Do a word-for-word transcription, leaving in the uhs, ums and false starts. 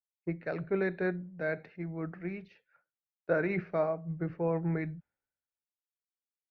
He calculated that he would reach Tarifa before midday.